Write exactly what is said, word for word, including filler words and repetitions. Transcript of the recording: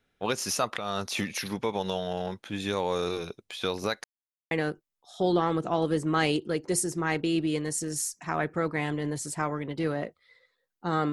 En vrai, c'est simple, hein. Tu, tu joues pas pendant plusieurs, euh, plusieurs actes. Trying to hold on with all of his might, like this is my baby and this is how I programmed and this is how we're going to do it. Um,